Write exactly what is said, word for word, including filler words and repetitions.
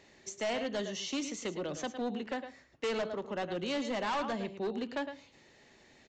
Ministério da Justiça e Segurança Pública, pela Procuradoria-Geral da República